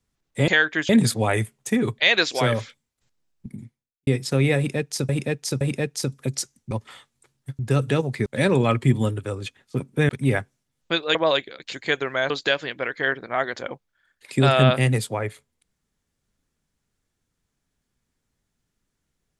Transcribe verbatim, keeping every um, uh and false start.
and, Characters and his wife too. and his So wife. yeah, so yeah, he, it's a it's a it's a it's well, du double kill and a lot of people in the village. So uh, yeah, But like about like Kid the Mask was definitely a better character than Nagato. killed him Uh, and his wife.